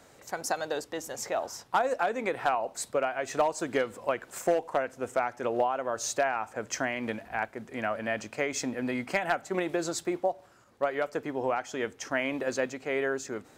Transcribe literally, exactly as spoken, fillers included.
from some of those business skills? I, I think it helps, but I, I should also give like full credit to the fact that a lot of our staff have trained in, you know, in education, and you can't have too many business people, right? You have to have people who actually have trained as educators, who have